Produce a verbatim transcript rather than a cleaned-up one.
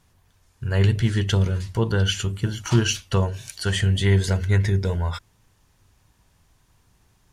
Najlepiej wieczorem, po deszczu, kiedy czujesz to, co się dzieje w zamkniętych domach.